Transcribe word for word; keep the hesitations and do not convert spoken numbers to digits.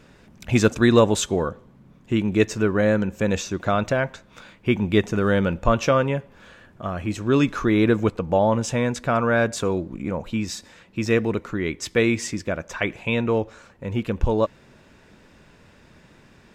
He's a three-level scorer. He can get to the rim and finish through contact. He can get to the rim and punch on you. Uh, he's really creative with the ball in his hands, Conrad. So, you know, he's he's able to create space. He's got a tight handle, and he can pull up.